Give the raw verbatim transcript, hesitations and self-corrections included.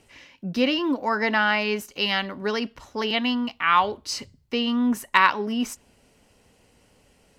getting organized and really planning out things at least